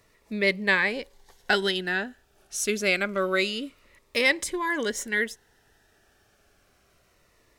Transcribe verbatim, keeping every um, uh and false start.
Midnight, Alina, Susanna Marie, and to our listeners